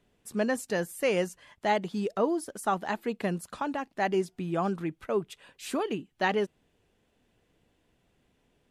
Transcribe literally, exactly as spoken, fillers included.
Minister says that he owes South Africans conduct that is beyond reproach. Surely that is